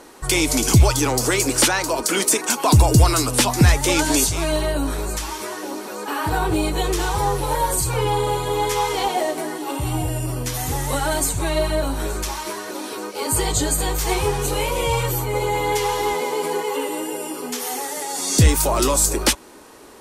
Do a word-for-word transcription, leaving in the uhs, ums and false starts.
Gave me what you don't rate me, cause I ain't got a blue tick, but I got one on the top that gave me. I don't even know what's real. What's real? Is it just the things we feel? Day thought I lost it.